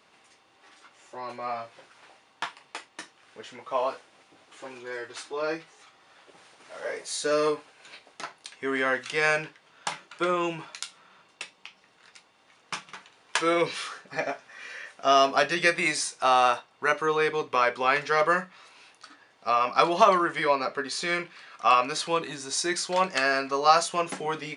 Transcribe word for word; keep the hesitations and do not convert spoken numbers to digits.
from uh, whatchamacallit, from their display. Alright, so here we are again. Boom. Boom. um, I did get these uh, repro labeled by Blind Drummer. Um, I will have a review on that pretty soon. Um, this one is the sixth one, and the last one for the